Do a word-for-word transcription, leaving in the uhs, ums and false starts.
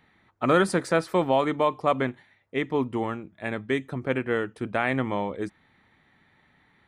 Another successful volleyball club in Apeldoorn and a big competitor to Dynamo is